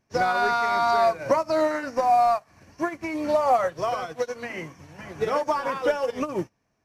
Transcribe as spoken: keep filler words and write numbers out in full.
No, we can't say that. Brothers are freaking large. large. That's what it means. It means Nobody felt Luke.